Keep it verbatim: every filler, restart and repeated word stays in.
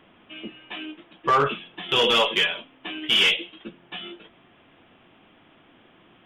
First Philadelphia, P A.